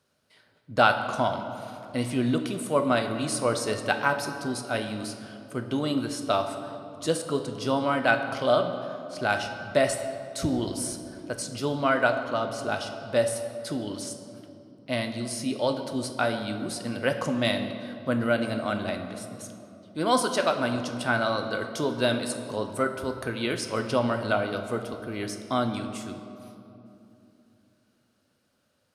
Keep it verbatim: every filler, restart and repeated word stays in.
dot com. And if you're looking for my resources, the apps and tools I use for doing this stuff, just go to jomar dot club slash best tools. That's jomar dot club slash best tools. And you'll see all the tools I use and recommend when running an online business. You can also check out my YouTube channel. There are two of them. It's called Virtual Careers or Jomar Hilario Virtual Careers on YouTube.